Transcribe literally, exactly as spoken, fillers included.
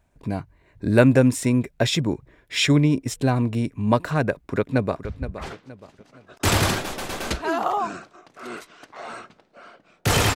ꯅ ꯂꯝꯗꯝꯁꯤꯡ ꯑꯁꯤꯕꯨ ꯁꯨꯟꯅꯤ ꯏꯁꯂꯥꯝꯒꯤ ꯃꯈꯥꯗ ꯄꯨꯔꯛꯅꯕ